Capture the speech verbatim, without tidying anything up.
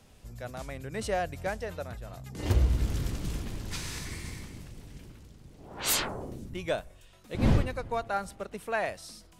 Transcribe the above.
nama Indonesia di kancah internasional. Tiga. Ingin punya kekuatan seperti Flash.